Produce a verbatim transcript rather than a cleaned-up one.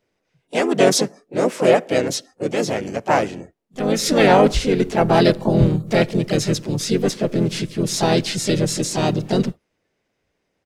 E a mudança não foi apenas no design da página. Então esse layout ele trabalha com técnicas responsivas para permitir que o site seja acessado tanto